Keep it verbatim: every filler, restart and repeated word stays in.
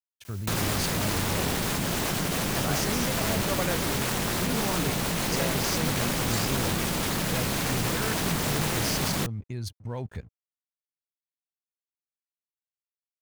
for the U S I think that the American political system is broken.